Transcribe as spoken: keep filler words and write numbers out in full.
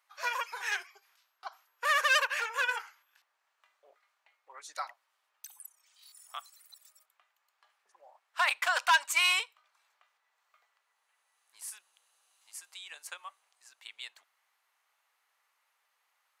我我游戏当了。啊？什么？骇客宕机？你是你是第一人称吗？你是平面图？